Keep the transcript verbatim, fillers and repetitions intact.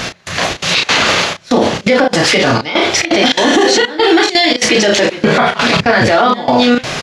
そうでかっちゃんつけたのね。つけて何もしないでつけちゃったけどかなちゃんはもう